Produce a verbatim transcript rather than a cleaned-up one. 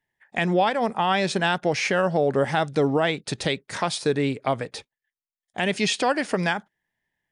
And why don't I, as an Apple shareholder, have the right to take custody of it? And if you started from that